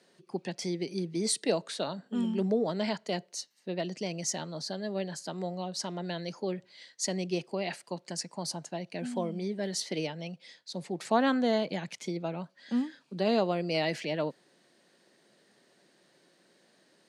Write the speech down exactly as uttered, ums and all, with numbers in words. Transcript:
kooperativ i Visby också. Mm. Blå Måne hette ett för väldigt länge sedan. Och sen var det nästan många av samma människor. Sen i G K F, Gotländska konsthantverkare och mm. formgivares förening. Som fortfarande är aktiva då. Mm. Och där har jag varit med i flera år.